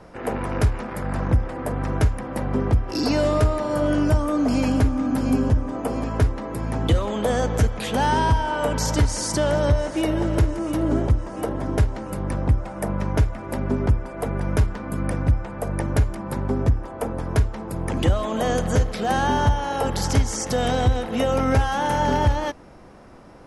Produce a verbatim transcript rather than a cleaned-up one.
Disturb you. Don't let the clouds disturb your eyes.